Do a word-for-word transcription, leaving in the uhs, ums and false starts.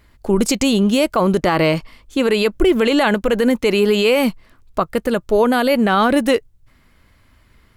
குடிச்சிட்டு இங்கேயே கவுந்துட்டாரே, இவரை எப்படி வெளியில அனுப்புறதுன்னு தெரியலையே. பக்கத்துல போனாலே நாறுது.